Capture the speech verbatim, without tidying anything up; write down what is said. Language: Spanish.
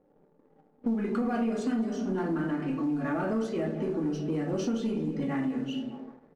Publicó varios años un almanaque con grabados y artículos piadosos y literarios.